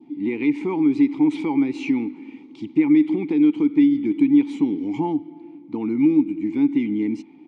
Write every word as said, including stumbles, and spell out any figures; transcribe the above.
Les réformes et transformations qui permettront à notre pays de tenir son rang dans le monde du vingt et unième siècle